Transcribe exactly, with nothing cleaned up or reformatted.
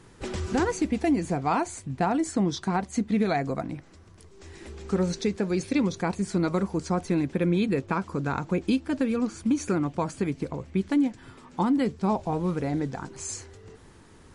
Danas je pitanje za vas, da li su muškarci privilegovani? Kroz čitavu istoriju muškarci su na vrhu socijalne piramide, tako da ako je ikada bilo smisleno postaviti ovo pitanje, onda je to ovo vreme danas.